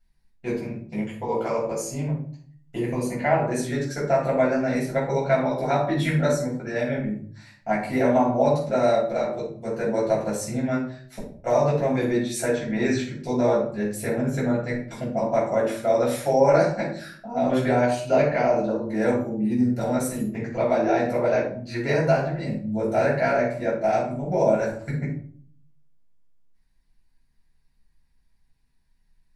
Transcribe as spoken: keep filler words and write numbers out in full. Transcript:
Eu tenho, tenho que colocar ela para cima. Ele falou assim, cara, desse jeito que você está trabalhando aí, você vai colocar a moto rapidinho para cima. Eu falei, é, meu amigo, aqui é uma moto para botar, botar para cima, fralda para um bebê de sete meses, que toda hora, de semana em semana tem que comprar um pacote de fralda, fora ah, os gastos da casa, de aluguel, comida. Então, assim, tem que trabalhar e trabalhar de verdade mesmo. Botar a cara aqui a tapa e vambora.